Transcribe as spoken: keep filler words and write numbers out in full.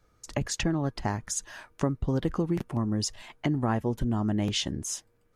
external attacks from political reformers and rival denominations.